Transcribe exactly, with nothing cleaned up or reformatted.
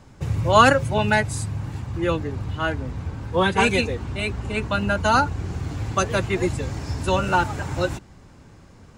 और four match ये हो गए, हार गए। वो मैच हार गए थे। एक एक बंदा था पत्थर के पीछे, जोन लास्ट और